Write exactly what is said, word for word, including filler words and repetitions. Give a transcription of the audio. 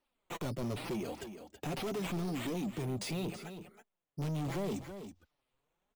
Step on the field. That's why there's no rape in team. When you rape,